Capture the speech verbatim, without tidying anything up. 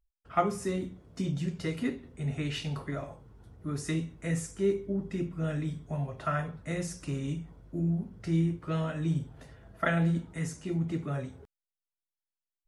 How to say did you take it in Haitian Creole? You will say est-ce que ou te prend li? One more time. Est-ce que ou te prend li? Finally, est-ce que ou te prend li?